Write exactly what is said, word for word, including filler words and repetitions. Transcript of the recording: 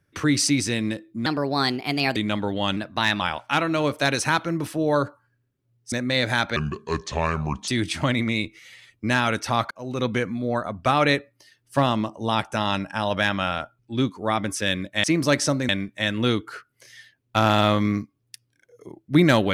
preseason number one, and they are the number one by a mile. I don't know if that has happened before. It may have happened a time or two. Joining me now to talk a little bit more about it from Locked On Alabama, Luke Robinson. And it seems like something, and, and Luke, um, we know what